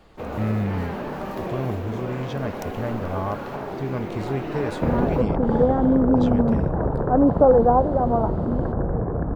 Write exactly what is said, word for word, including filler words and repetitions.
うん、これも犬ぞりじゃないとできないんだなっていうのに気づいて、その時に初めて